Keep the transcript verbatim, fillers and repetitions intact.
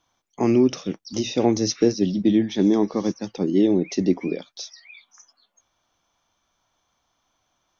En outre, différentes espèces de libellules jamais encore répertoriées ont été découvertes.